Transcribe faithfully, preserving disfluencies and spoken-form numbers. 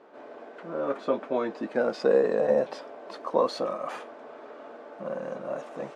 Well, at some point you kind of say, eh, it's, it's close enough. And I think